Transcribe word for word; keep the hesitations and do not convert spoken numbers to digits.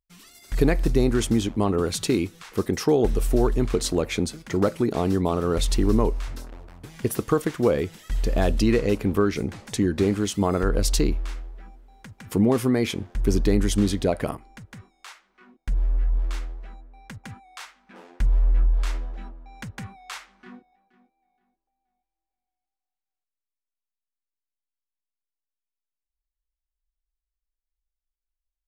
Connect the Dangerous Music Monitor S T for control of the four input selections directly on your Monitor S T remote. It's the perfect way to add D to A conversion to your Dangerous Monitor S T. For more information, visit dangerous music dot com.